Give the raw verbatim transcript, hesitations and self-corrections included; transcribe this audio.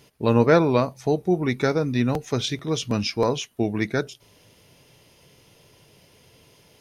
La novel·la fou publicada en dinou fascicles mensuals publicats durant la Guerra Civil espanyola.